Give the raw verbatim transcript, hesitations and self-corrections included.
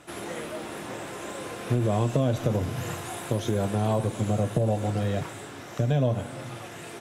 Hyvä on taistelu. Tosiaan nämä autot numero kolmonen ja, ja nelonen.